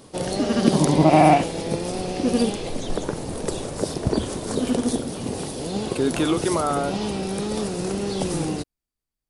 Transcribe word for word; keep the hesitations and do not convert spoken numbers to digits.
¿Qué, qué es lo que más